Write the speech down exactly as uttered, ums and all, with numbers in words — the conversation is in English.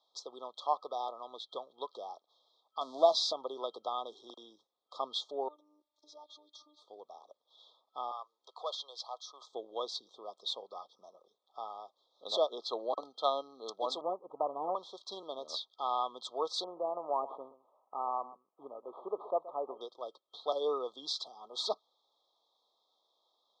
that we don't talk about and almost don't look at, unless somebody like a Donaghy comes forward and is actually truthful about it. Um, the question is, how truthful was he throughout this whole documentary? Uh, so it's a one-time... One... It's, a one, it's about an hour and fifteen minutes. Yeah. Um, it's worth sitting down and watching. Um, you know, they should have subtitled it like Player of Easttown or something.